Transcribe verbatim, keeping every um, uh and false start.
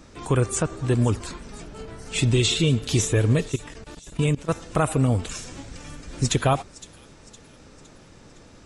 curățat de mult. Și deși e închis hermetic, e intrat praf înăuntru. Zice că